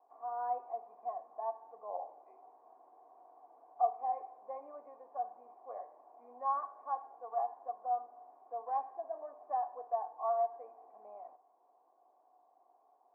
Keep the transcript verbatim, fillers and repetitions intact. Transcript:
high as you can. That's the goal. Okay? Then you would do this on Z squared. Do not touch the rest of them. The rest of them were set with that R F H command.